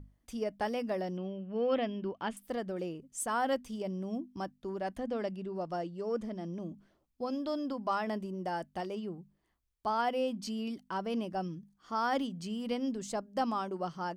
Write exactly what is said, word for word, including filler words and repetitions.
ಸಾರಥಿಯ ತಲೆಗಳನ್ನು ಓರಂದು ಅಸ್ತ್ರದೊಳೆ ಸಾರಥಿಯನ್ನೂ ಮತ್ತು ರಥದೊಳಗಿರುವವ ಯೋಧನನ್ನು ಒಂದೊಂದು ಬಾಣದಿಂದ ತಲೆಯು ಪಾರೆ ಜೀಳ್ ಅವೆನೆಗಂ ಹಾರಿ ಜೀರೆಂದು ಶಬ್ದಮಾಡುವ ಹಾಗೆ